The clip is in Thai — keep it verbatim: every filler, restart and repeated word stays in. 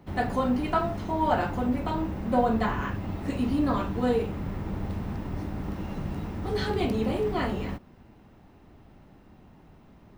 แต่คนที่ต้องโทษอะคนที่ต้องโดนด่าคืออีพี่น็อตเว้ยมันทำอย่างนี้ได้ไงอะ